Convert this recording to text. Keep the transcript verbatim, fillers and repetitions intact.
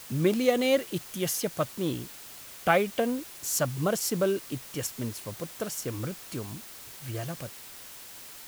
Millionaire इत्यस्य पत्नी टैटन् submersible इत्यस्मिन् स्वपुत्रस्य मृत्युं व्यलपत्।